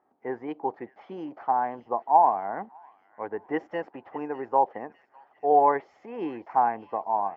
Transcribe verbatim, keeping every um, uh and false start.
is equal to t times the r, or the distance between the resultants, or c times the r.